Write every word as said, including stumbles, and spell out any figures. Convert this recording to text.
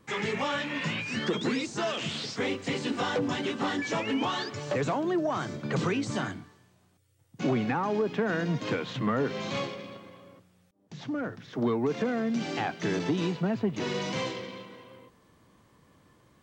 Only one Capri Sun. Great taste and fun when you punch open one. There's only one Capri Sun. We now return to Smurfs. Smurfs will return after these messages.